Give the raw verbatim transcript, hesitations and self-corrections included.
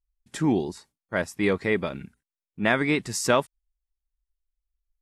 Tools, press the OK button. Navigate to Self